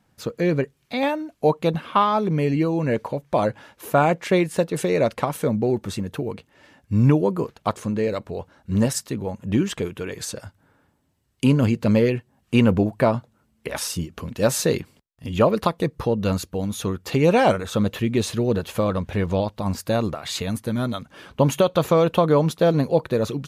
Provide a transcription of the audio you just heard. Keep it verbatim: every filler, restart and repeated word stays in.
Så över en och en halv miljoner koppar Fairtrade-certifierat kaffe ombord på sina tåg. Något att fundera på nästa gång du ska ut och resa. In och hitta mer, in och boka S J punkt se. Jag vill tacka poddens sponsor T R R som är trygghetsrådet för de privatanställda tjänstemännen. De stöttar företag i omställning och deras